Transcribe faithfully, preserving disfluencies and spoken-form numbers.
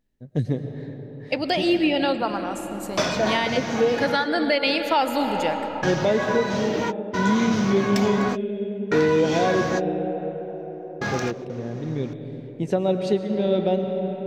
E bu da iyi bir yönü o zaman aslında senin için. Yani kazandığın deneyim fazla olacak. E belki de bu iyi yönünü e, hayal ettim yani, bilmiyorum. İnsanlar bir şey bilmiyor ve ben